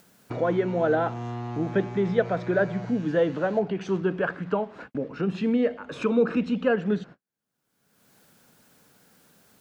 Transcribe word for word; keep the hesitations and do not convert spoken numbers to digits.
Croyez-moi là, vous vous faites plaisir parce que là du coup vous avez vraiment quelque chose de percutant. Bon, je me suis mis sur mon critical, je me suis...